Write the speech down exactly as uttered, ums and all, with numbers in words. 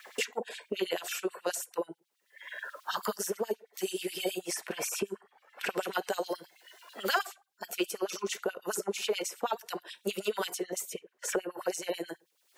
кошечку, вилявшую хвостом. «А как звать-то ее, я и не спросил», — пробормотал он. «Гав!» — ответила жучка, возмущаясь фактом невнимательности своего хозяина.